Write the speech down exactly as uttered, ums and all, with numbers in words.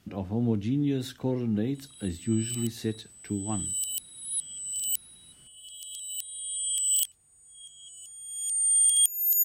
of homogeneous coordinates is usually set to one.